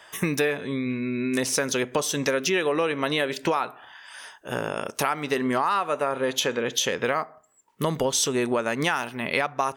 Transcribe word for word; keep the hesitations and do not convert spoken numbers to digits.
nel senso che posso interagire con loro in maniera virtuale eh, tramite il mio avatar eccetera eccetera, non posso che guadagnarne e abbattere